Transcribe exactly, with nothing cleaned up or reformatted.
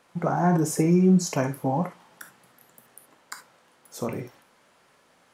to add the same style for sorry